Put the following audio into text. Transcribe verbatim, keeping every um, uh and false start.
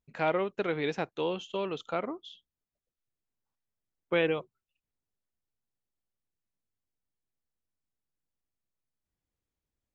¿Carro te refieres a todos, todos los carros? Pero,